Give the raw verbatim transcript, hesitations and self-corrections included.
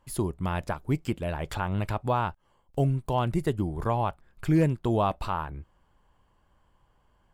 พิสูจน์มาจากวิกฤตหลายๆครั้งนะครับว่าองค์กรที่จะอยู่รอดเคลื่อนตัวผ่าน